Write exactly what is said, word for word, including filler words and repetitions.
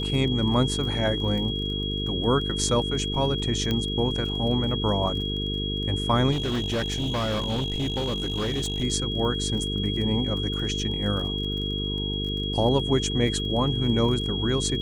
came the months of haggling, the work of selfish politicians both at home and abroad, and finally the rejection by our own people of the greatest piece of work since the beginning of the Christian era. All of which makes one who knows the real situation